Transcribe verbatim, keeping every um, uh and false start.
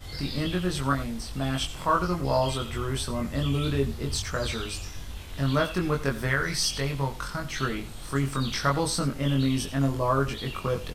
At the end of his reign, smashed part of the walls of Jerusalem and looted its treasures, and left him with a very stable country, free from troublesome enemies and a large equipped